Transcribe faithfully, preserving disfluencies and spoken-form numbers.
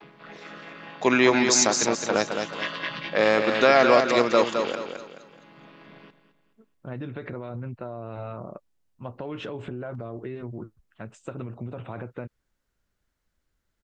كل يوم بالساعتين والثلاثة. آه بتضيع الوقت جامد أوي، خلي بالك. ما هي دي الفكرة بقى، ان انت ما تطولش قوي في اللعبة او ايه و... يعني تستخدم الكمبيوتر في حاجات تانية.